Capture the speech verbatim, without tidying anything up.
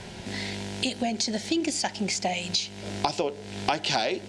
It went to the finger-sucking stage. I thought, okay,